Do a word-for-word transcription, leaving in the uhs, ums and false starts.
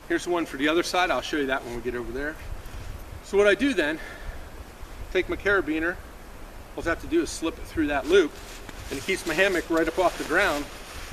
Here's one for the other side. I'll show you that when we get over there. So what I do then, take my carabiner, all I have to do is slip it through that loop, and it keeps my hammock right up off the ground